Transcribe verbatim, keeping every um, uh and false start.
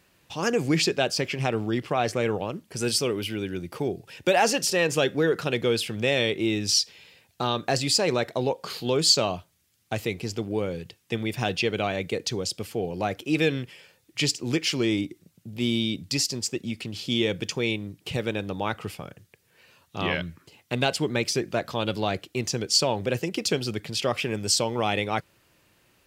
kind of wish that that section had a reprise later on because I just thought it was really, really cool. But as it stands, like where it kind of goes from there is, um, as you say, like a lot closer, I think is the word, than we've had Jebediah get to us before. Like even just literally the distance that you can hear between Kevin and the microphone. Um, yeah. And that's what makes it that kind of like intimate song. But I think in terms of the construction and the songwriting, I